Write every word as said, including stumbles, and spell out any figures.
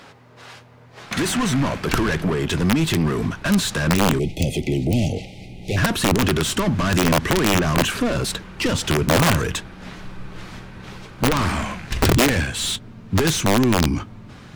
This was not the correct way to the meeting room, and Stanley knew it perfectly well. Perhaps he wanted to stop by the employee lounge first, just to admire it. Wow, yes, this room.